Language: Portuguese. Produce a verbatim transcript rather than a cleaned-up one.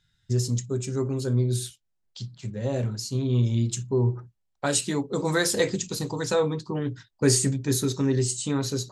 assim, tipo, eu tive alguns amigos que tiveram, assim, e, tipo, acho que eu, eu converso, é que, tipo assim, eu conversava muito com, com esse tipo de pessoas quando eles tinham essas